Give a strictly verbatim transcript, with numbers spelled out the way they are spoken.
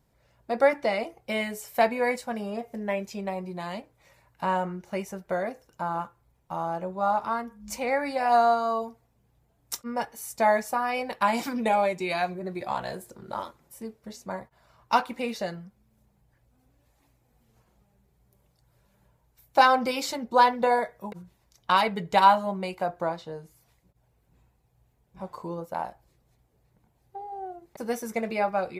My birthday is February twenty-eighth in nineteen ninety-nine. Um, place of birth, uh, Ottawa, Ontario. Um, star sign, I have no idea. I'm going to be honest. I'm not super smart. Occupation. Foundation blender. Ooh. I bedazzle makeup brushes. How cool is that? So this is going to be about you.